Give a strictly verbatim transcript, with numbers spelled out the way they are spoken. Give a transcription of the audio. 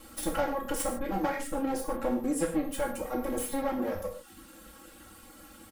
కార్యవర్గ సభ్యులు మహేశ్వర్ నియోజకవర్గం బీజేపీ ఇన్ఛార్జ్ అంతెల శ్రీరామ్ యాదవ్.